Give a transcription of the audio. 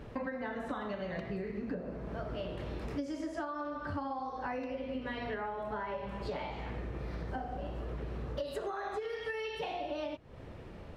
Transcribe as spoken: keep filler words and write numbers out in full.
We'll bring down the song, Elena. Here you go. Okay. This is a song called Are You Gonna Be My Girl by Jet. Okay. It's one, two, three, take it.